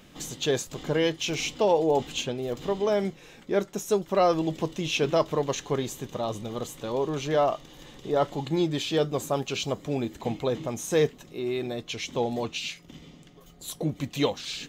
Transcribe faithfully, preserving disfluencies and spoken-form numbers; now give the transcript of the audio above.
se često krećeš, to uopće nije problem, jer te se u pravilu potiče da probaš koristiti razne vrste oružja. I ako gnjidiš jedno, sam ćeš napuniti kompletan set i nećeš to moći skupiti još.